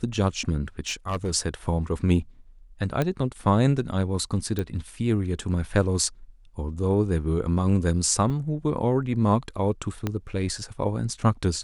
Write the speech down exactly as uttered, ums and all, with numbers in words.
the judgment which others had formed of me, and I did not find that I was considered inferior to my fellows, although there were among them some who were already marked out to fill the places of our instructors.